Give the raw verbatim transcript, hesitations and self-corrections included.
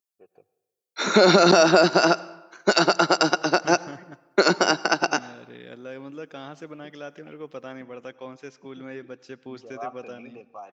अरे अल्लाह, मतलब कहाँ से बना के लाते मेरे को पता नहीं पड़ता, कौन से स्कूल में ये बच्चे पूछते थे पता नहीं।